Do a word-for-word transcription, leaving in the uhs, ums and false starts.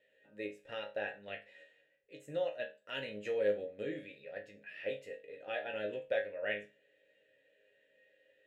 There's part that, and like, it's not an unenjoyable movie. I didn't hate it. it I and I look back at my ratings.